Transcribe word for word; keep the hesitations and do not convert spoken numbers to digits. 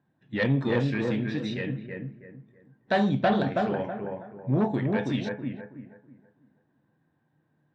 严格实行之前，但一般来说，魔鬼的寄生